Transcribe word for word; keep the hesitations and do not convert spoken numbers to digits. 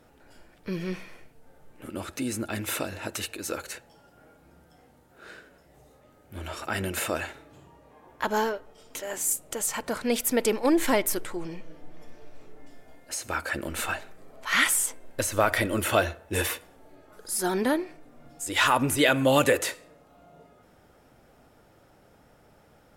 Mhm. Nur noch diesen einen Fall, hatte ich gesagt. Nur noch einen Fall. Aber das, das hat doch nichts mit dem Unfall zu tun. Es war kein Unfall. Was? Es war kein Unfall, Liv. Sondern? Sie haben sie ermordet.